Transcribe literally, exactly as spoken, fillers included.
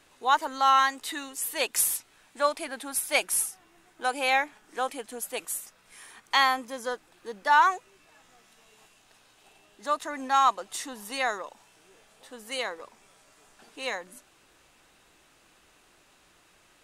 Water line to six. Rotate to six. Look here. Rotate to six. And the, the down rotary knob to zero. To zero. Here.